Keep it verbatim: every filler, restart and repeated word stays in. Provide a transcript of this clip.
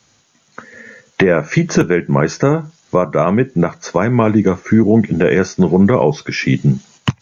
Der Vize-Weltmeister war damit nach zweimaliger Führung in der ersten Runde ausgeschieden.